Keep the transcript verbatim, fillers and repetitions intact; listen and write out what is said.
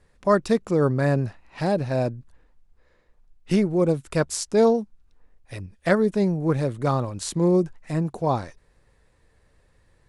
particular man had had, he would have kept still, and everything would have gone on smooth and quiet.